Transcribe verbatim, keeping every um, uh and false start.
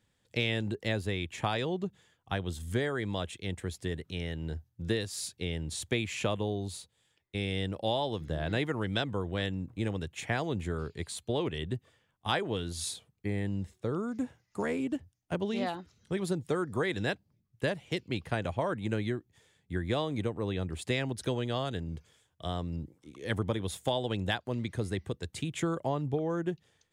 And as a child, I was very much interested in this, in space shuttles, in all of that. And I even remember when, you know, when the Challenger exploded, I was in third grade, I believe. Yeah. I think it was in third grade, and that that hit me kind of hard. You know, you're you're young, you don't really understand what's going on, and um, everybody was following that one because they put the teacher on board.